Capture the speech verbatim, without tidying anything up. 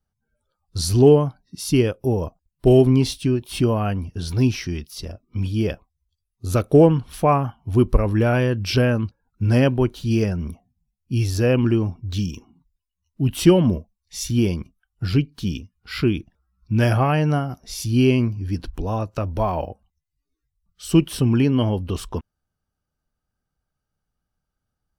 Зло Сє-О повністю Цюань знищується М'є. Закон Фа виправляє Джен небо Т'єнь і землю Ді. У цьому Сєнь житті Ши негайна Сєнь відплата Бао. Суть сумлінного вдосконалення.